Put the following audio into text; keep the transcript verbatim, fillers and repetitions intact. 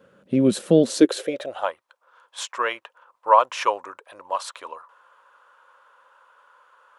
He was full six feet in height, straight, broad-shouldered, and muscular.